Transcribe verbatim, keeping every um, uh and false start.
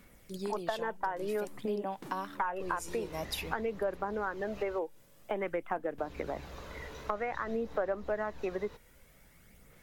પોતાના તાળીઓથી તાલ આપી અને ગરબાનો આનંદ લેવો એને બેઠા ગરબા કહેવાય. હવે આની પરંપરા કેવી રીતે